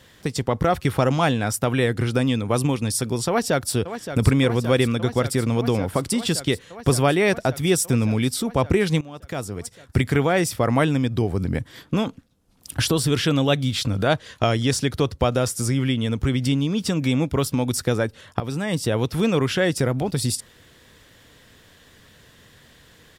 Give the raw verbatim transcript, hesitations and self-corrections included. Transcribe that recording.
Эти поправки, формально оставляя гражданину возможность согласовать акцию, например, во дворе многоквартирного дома, фактически позволяет ответственному лицу по-прежнему отказывать, прикрываясь формальными доводами. Ну, что совершенно логично, да? Если кто-то подаст заявление на проведение митинга, ему просто могут сказать: а вы знаете, а вот вы нарушаете работу системы.